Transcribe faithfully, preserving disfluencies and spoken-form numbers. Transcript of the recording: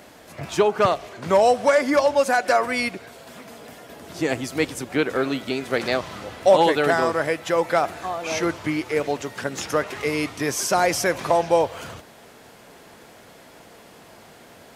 Joker. No way, he almost had that read. Yeah, he's making some good early gains right now. Okay, oh, there counter hit Joker oh, no. should be able to construct a decisive combo.